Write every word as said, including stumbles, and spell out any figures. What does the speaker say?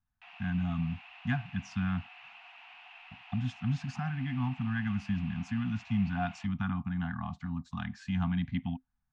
And um, yeah, it's uh, I'm just I'm just excited to get going for the regular season, man. See where this team's at. See what that opening night roster looks like. See how many people